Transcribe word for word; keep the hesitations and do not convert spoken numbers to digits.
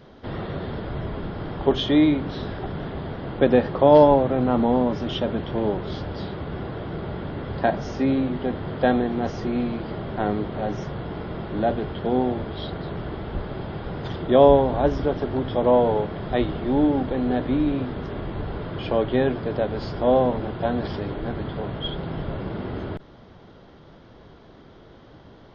خورشید بدهکار نماز شب توست، تأثیر دم مسیح هم از لب توست. یا حضرت بوتراب ایوب نبی، شاگرد دبستان غم زینب توست.